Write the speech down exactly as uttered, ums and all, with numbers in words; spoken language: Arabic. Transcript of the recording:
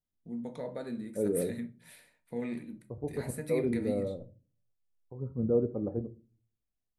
والبقاء بقى للي يكسب، ايوه ايوه. فاهم. فهو ال- ففكك من حاسس نتيجة الدوري جماهير. ال- فكك من دوري فلاحين